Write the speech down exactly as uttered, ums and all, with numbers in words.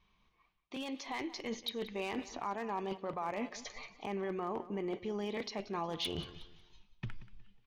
The intent is to advance autonomic robotics and remote manipulator technology.